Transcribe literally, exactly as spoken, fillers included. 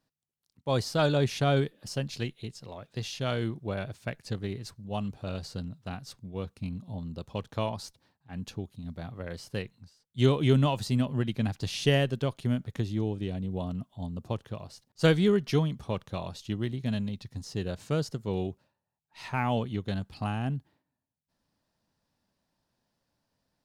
by solo show, essentially it's like this show where effectively it's one person that's working on the podcast and talking about various things. You're you're not obviously not really going to have to share the document because you're the only one on the podcast. So if you're a joint podcast, you're really going to need to consider, first of all, how you're going to plan.